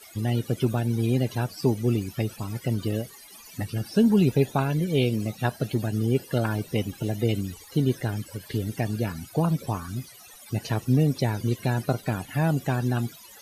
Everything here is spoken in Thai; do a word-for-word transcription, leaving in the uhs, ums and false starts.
ในปัจจุบันนี้นะครับสูบบุหรี่ไฟฟ้ากันเยอะนะครับซึ่งบุหรี่ไฟฟ้านี่เองนะครับปัจจุบันนี้กลายเป็นประเด็นที่มีการถกเถียงกันอย่างกว้างขวางนะครับเนื่องจากมีการประกาศห้ามการน